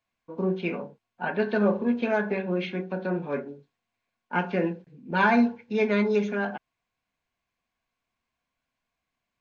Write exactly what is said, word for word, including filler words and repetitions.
krutilo. A do toho krutila ho išli potom hodiť. A ten Máj je naniesla